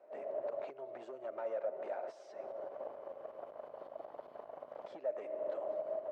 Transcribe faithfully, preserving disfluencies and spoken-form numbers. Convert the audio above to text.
detto che non bisogna mai arrabbiarsi? Chi l'ha detto?